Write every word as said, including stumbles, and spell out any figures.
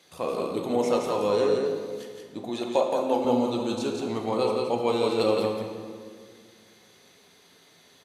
de commencer à travailler. Du coup, j'ai pas énormément de budget sur mes voyages, je ne vais pas voyager avec